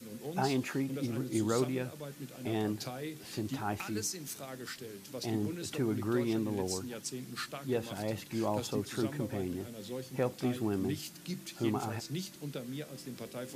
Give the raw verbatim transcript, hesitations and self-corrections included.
Iron Tree, Erodia, and Syntyche, and to agree in the Lord. Yes, I ask you also, true companion, help these women whom I